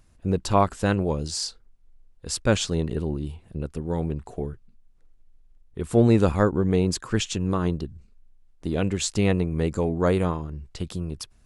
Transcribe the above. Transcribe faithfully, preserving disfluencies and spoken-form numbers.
And the talk then was, especially in Italy and at the Roman court, if only the heart remains Christian-minded, the understanding may go right on, taking its